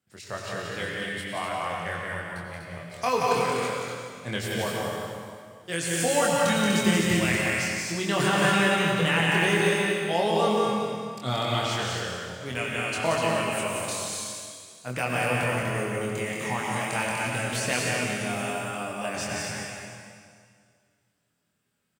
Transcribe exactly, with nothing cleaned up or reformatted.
infrastructure. They're used by airborne torpedoes. Oh, and there's four. There's four doomsday plans. Do we know how many of them have been activated? All of them? Uh, I'm not sure. We don't know. It's hard to know, folks. I've got my own point of view with Dan Carter. I got upset with me uh, last night.